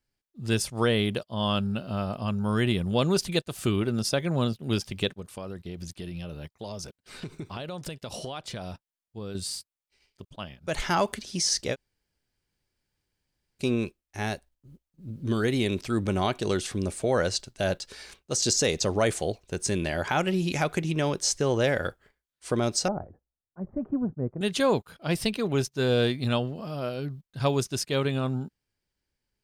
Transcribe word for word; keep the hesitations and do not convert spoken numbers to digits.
this raid on uh, on Meridian. One was to get the food, and the second one was to get what Father Gabe is getting out of that closet. I don't think the huacha was the plan. But how could he scout looking at Meridian through binoculars from the forest that, let's just say it's a rifle that's in there? How did he, how could he know it's still there from outside? I think he was making a joke. I think it was the, you know, uh, how was the scouting on